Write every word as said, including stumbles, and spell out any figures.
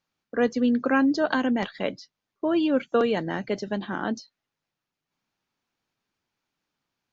Rydw i'n gwrando ar y merched. Pwy yw'r ddwy yna gyda fy nhad?